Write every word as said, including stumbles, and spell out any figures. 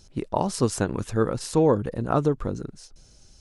He also sent with her a sword and other presents.